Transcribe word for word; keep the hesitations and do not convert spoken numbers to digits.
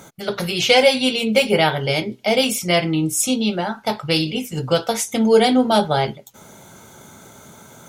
D leqdic ara yilin d agreɣlan ara yesnernin ssinima taqbaylit deg waṭas n tmura n umaḍal.